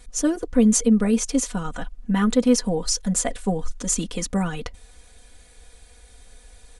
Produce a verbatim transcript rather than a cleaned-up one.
So the prince embraced his father, mounted his horse, and set forth to seek his bride.